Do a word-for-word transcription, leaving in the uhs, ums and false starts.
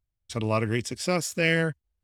had a lot of great success there.